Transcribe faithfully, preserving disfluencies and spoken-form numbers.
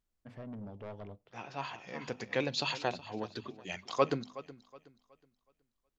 أنا فاهم الموضوع غلط. لأ صح، أنت بتتكلم صح فعلًا، هو التك يعني تقدُّم